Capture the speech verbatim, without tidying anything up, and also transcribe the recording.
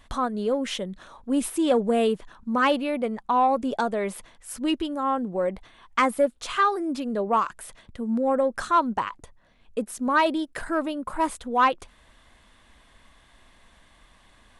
Upon the ocean, we see a wave mightier than all the others sweeping onward as if challenging the rocks to mortal combat, its mighty curving crest white